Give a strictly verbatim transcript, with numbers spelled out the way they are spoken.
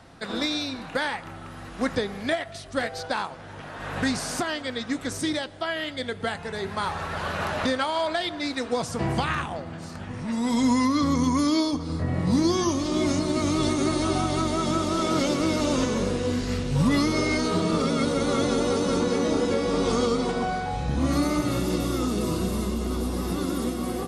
Lean back with their neck stretched out, be singing, and you can see that thing in the back of their mouth. Then all they needed was some vowels. Ooh, ooh, ooh, ooh.